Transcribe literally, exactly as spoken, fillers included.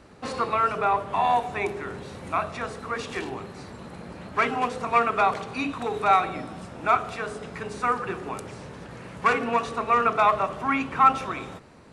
wants to learn about all thinkers, not just Christian ones. Braden wants to learn about equal values, not just conservative ones. Braden wants to learn about a free country,